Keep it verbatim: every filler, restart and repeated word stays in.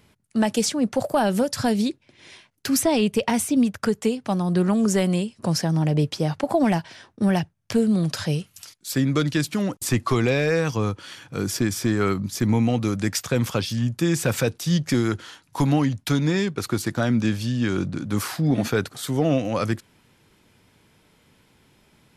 Ma question est pourquoi, à votre avis, tout ça a été assez mis de côté pendant de longues années concernant l'abbé Pierre? Pourquoi on l'a, on l'a peu montré? C'est une bonne question. Ses colères, euh, ces, ces, euh, ces moments de, d'extrême fragilité, sa fatigue, euh, comment il tenait, parce que c'est quand même des vies de, de fous, en fait. Souvent, on, avec